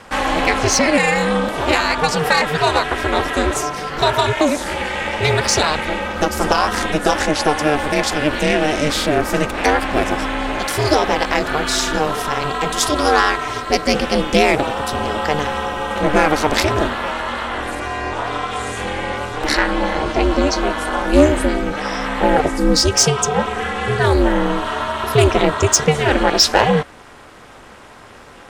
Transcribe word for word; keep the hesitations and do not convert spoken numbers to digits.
Ik heb er zin in. Ja, ik was om vijf uur al wakker vanochtend. Gewoon van poef. Niet meer geslapen. Dat vandaag de dag is dat we voor het eerst gaan repeteren is, uh, vind ik erg prettig. Het voelde al bij de uitmarkt zo fijn. En toen stonden we daar met denk ik een derde op het toneelkanaal. Maar we gaan beginnen. We gaan uh, denk ik deze week heel veel uh, op de muziek zitten. En dan uh, een flinke repetitieperiode, maar dat is fijn.